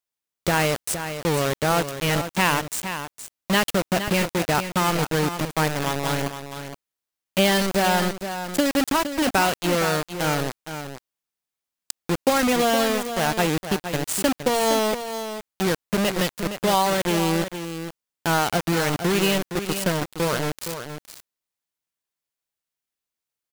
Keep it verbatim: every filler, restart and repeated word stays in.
diet, diet for dogs and cats. natural pet pantry dot com is where you can find them online. And um, so we've been talking about your, um, your formulas, uh, how you keep them simple, your commitment to quality uh, of your ingredients, which is so important.